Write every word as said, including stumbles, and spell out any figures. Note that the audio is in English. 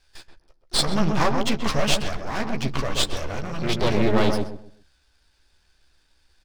Someone, how would you crush that? Why would you crush that? I don't understand.